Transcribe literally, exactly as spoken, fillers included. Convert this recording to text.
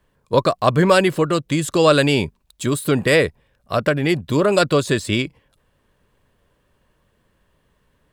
ఒక అభిమాని ఫోటో తీస్కోవాలని చూస్తుంటే అతడిని దూరంగా తోసేసి,